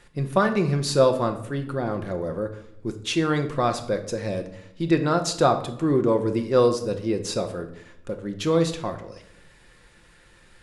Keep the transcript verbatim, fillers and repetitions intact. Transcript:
In finding himself on free ground, however, with cheering prospects ahead, he did not stop to brood over the ills that he had suffered, but rejoiced heartily.